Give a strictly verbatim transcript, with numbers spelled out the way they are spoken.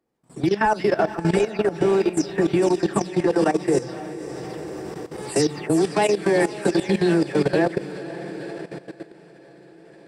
You have the amazing ability to be able to come together like this. It's, we're fighting for, for the future of the